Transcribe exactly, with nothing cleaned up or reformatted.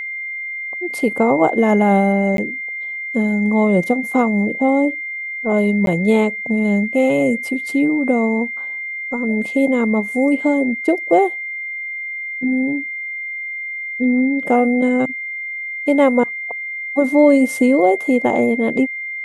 Cũng chỉ có gọi là là ờ, ngồi ở trong phòng vậy thôi, rồi mở nhạc, ờ, nghe chiếu chiếu đồ. Còn khi nào mà vui hơn một chút á, ừ, ừ, còn ờ, khi nào mà vui vui xíu ấy thì lại là đi